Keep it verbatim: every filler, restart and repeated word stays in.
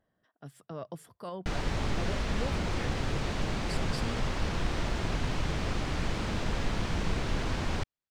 of, uh, of verkopen. Maar dat nog een keer. Dus dan zie je